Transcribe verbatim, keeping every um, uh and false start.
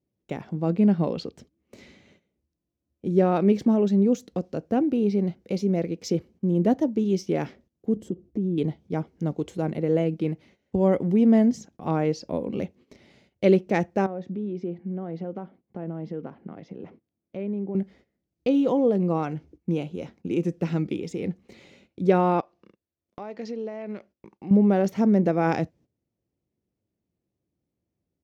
vaginahousut. Ja miksi mä halusin just ottaa tämän biisin esimerkiksi, niin tätä biisiä kutsuttiin, ja no kutsutaan edelleenkin, For Women's Eyes Only. Elikkä että tämä olisi biisi naiselta tai naisilta naisille. Ei, niin kun, ei ollenkaan miehiä liity tähän biisiin. Ja aika silleen mun mielestä hämmentävää, että